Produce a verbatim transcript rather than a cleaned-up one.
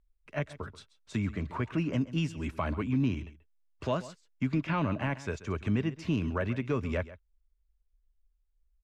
experts, so you can quickly and easily find what you need. Plus, you can count on access to a committed team ready to go the extra.